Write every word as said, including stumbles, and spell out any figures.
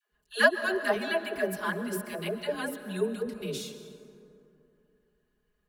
لگ بگ دہہِ لٹہِ گژھان ڈسکنیکٹ حظ بلوٗٹُتھ نِش۔